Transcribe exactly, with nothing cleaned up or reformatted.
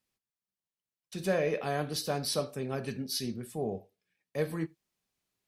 Today I understand something I didn't see before: every